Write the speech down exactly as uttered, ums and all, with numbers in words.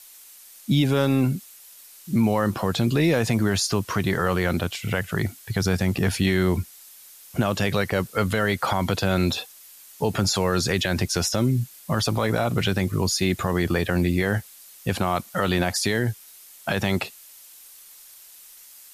even more importantly, I think we're still pretty early on that trajectory, because I think if you now take like a, a very competent open source agentic system or something like that, which I think we will see probably later in the year, if not early next year, I think